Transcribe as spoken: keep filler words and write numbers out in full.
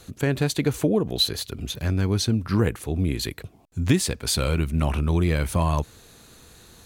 fantastic affordable systems, and there was some dreadful music. This episode of Not an Audiophile